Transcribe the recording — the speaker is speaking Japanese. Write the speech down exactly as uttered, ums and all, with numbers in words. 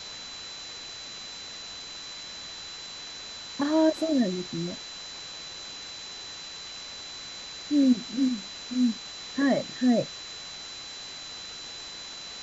ああ、そうなんですね。うん、うん、うん。はい、はい。